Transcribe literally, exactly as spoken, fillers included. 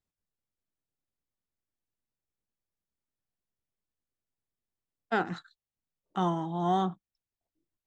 อ่ะอ๋อ